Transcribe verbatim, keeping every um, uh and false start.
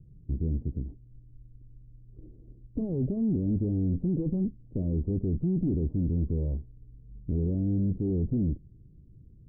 很多人不知道，道光年间，曾国藩在写给朱棣的信中说：“吾人只有敬